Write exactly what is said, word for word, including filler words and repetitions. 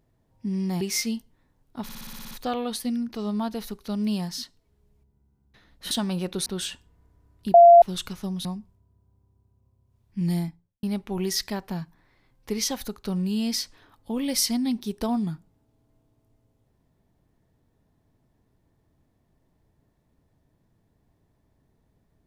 Ναι, λύση. Αυτό άλλωστε είναι το δωμάτιο αυτοκτονίας. Σώσαμε για τους τους. Υπ***θος καθόμουν. Ναι, είναι πολύ σκάτα. Τρεις αυτοκτονίες, όλες σε έναν κοιτώνα.